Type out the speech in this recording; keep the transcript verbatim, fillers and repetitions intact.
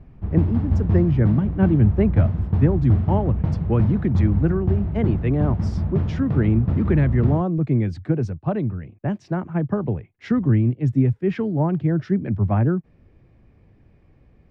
And even some things you might not even think of. They'll do all of it, while you could do literally anything else. With TruGreen, you can have your lawn looking as good as a putting green. That's not hyperbole. TruGreen is the official lawn care treatment provider